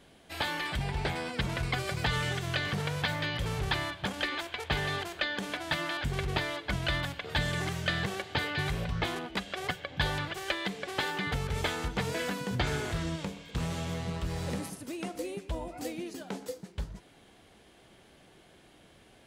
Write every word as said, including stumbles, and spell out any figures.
used to be a people pleaser.